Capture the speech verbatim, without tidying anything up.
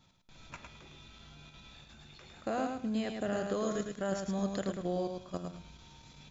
как мне продолжить просмотр в окко